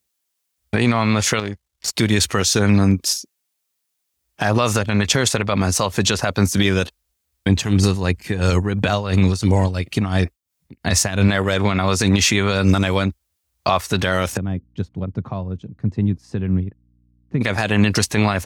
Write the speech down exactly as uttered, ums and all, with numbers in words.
you know, I'm a fairly studious person, and I love that. And I cherish that about myself. It just happens to be that in terms of like uh, rebelling, was more like, you know, I, I sat and I read when I was in yeshiva, and then I went off the derech and I just went to college and continued to sit and read. I think I've had an interesting life.